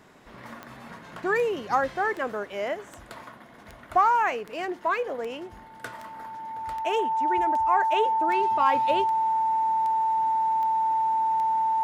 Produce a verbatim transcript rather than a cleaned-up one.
Three, our third number is five. And finally, eight. Your numbers are eight, three, five, eight.